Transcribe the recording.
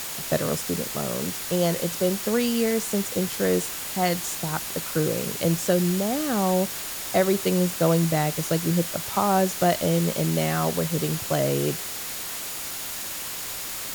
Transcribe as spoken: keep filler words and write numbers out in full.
federal student loans, and it's been three years since interest had stopped accruing. And so now everything is going back. It's like we hit the pause button and now we're hitting play